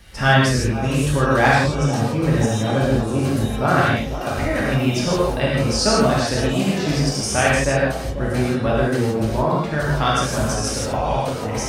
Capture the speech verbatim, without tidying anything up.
Times as we lean toward rationalism and humanism rather than believing in the divine, apparently needs hope and needs so much that he even chooses to sidestep reviewing whether there will be long-term consequences to all the things